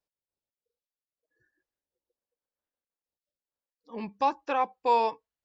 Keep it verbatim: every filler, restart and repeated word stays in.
un po' troppo